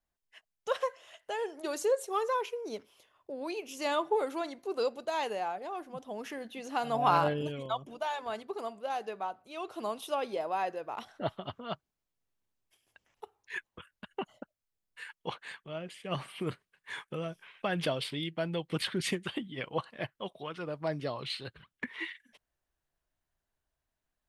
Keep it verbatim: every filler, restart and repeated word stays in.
但是有些情况下是你无意之间，或者说你不得不带的呀。要是什么同事聚餐的话，哎那你能呦，不带吗？你不可能不带，对吧？也有可能去到野外，对吧？我我要笑死了！我的绊脚石一般都不出现在野外，活着的绊脚石。